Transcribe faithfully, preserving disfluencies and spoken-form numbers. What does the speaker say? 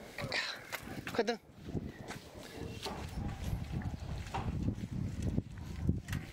快蹬！